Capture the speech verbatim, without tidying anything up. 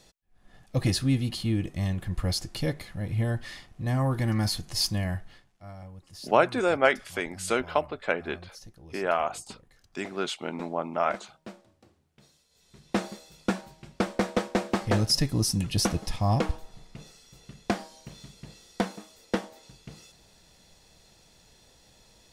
Okay, so we've E Q'd and compressed the kick right here. Now we're going to mess with the snare. Uh, with the snare Why do they make things so complicated? Uh, he asked the Englishman one night. Okay, let's take a listen to just the top.